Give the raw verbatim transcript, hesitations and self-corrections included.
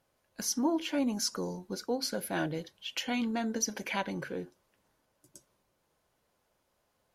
A small training school was also founded to train members of the cabin crew.